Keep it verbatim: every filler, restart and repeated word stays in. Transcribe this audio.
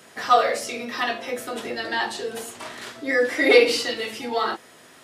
colors, so you can kind of pick something that matches your creation if you want.